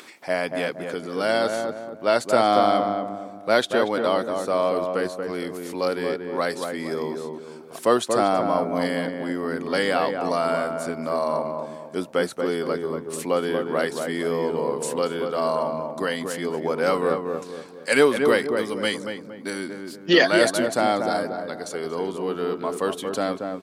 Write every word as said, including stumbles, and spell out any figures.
had yet, because the last last time, last year I went to Arkansas, it was basically flooded rice fields. First time I went, we were in layout blinds, and um, it was basically like a flooded rice field or flooded um, grain field or whatever. And it was great. It was amazing. The, the yeah, last yeah, two times, I, like I said, those were the, my first two times.